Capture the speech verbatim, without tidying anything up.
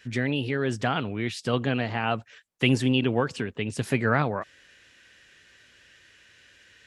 journey here is done. We're still going to have things we need to work through, things to figure out. We're